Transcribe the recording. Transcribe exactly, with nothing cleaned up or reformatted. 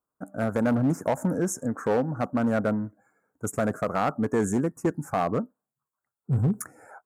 Äh, wenn er noch nicht offen ist in Chrome, hat man ja dann das kleine Quadrat mit der selektierten Farbe. Mhm.